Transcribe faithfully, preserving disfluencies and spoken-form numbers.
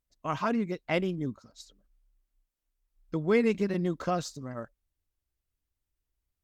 or how do you get any new customer? The way to get a new customer